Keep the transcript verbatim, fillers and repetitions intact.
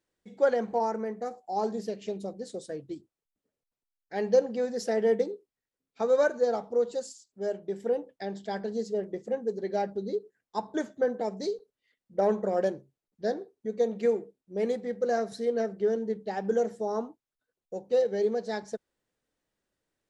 equal empowerment of all the sections of the society, and then give the side heading. However, their approaches were different and strategies were different with regard to the upliftment of the downtrodden. Then you can give, many people I have seen have given the tabular form, okay, very much accepted.